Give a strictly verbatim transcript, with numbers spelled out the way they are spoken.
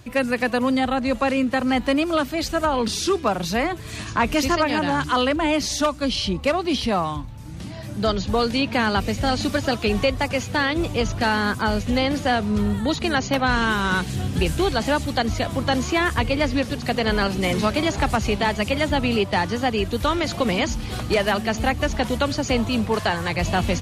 de Catalunya Ràdio per internet. Tenim la festa dels súpers, eh? Aquesta sí, vegada el lema és Soc així. Què vol dir això? Doncs vol dir que la festa dels súpers el que intenta aquest any és que els nens eh, busquin la seva virtut, la seva potència, potenciar aquelles virtuts que tenen els nens, o aquelles capacitats, aquelles habilitats. És a dir, tothom és com és, i del que es tracta és que tothom se senti important en aquesta festa.